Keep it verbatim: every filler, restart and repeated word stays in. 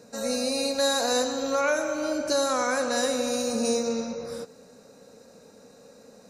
الذين أنعمت عليهم